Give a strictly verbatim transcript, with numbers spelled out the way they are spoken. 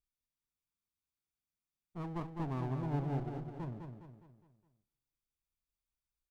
Allah tamamını vurur.